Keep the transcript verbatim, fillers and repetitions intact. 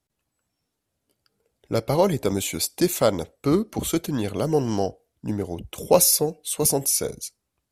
La parole est à Monsieur Stéphane Peu, pour soutenir l'amendement numéro trois cent soixante-seize.